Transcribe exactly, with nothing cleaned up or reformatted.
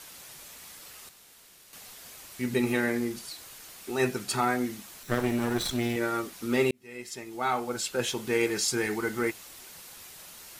you've been here any length of time, you've probably noticed me uh, many days saying, wow, what a special day it is today. What a great